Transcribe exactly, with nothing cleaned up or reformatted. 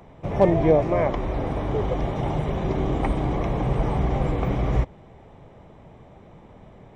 คนเยอะมาก